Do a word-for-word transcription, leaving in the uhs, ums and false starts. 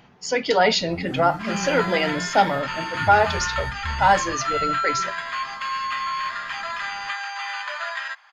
Circulation could drop considerably in the summer, and proprietors hoped prizes would increase it.